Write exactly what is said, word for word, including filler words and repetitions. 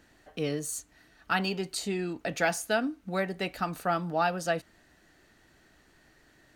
is I needed to address them. Where did they come from? Why was I